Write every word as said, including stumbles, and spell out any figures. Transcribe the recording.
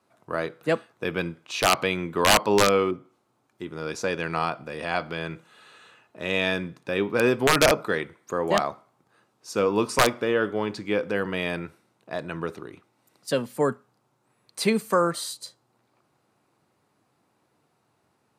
right? Yep. They've been shopping Garoppolo, even though they say they're not. They have been. And they, they've wanted to upgrade for a while. Yep. So it looks like they are going to get their man at number three. So for two first,